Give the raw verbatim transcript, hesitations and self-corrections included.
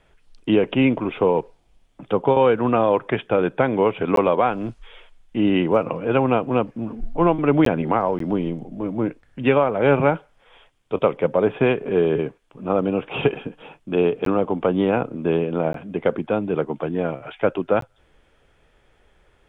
y aquí incluso tocó en una orquesta de tangos, el Lola Band, y bueno, era una, una, un hombre muy animado y muy, muy, muy... Llegó a la guerra, total, que aparece eh, nada menos que de, en una compañía de, la, de capitán de la compañía Askatuta,